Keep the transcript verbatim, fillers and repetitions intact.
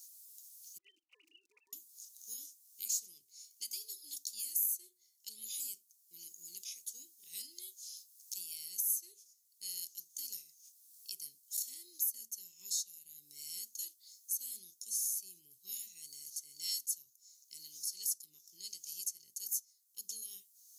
وعشرون. لدينا هنا قياس المحيط ونبحث عن قياس الضلع. إذن خمسة عشر متر سنقسمها على ثلاثة، لأن المثلث كما قلنا لديه ثلاثة أضلاع.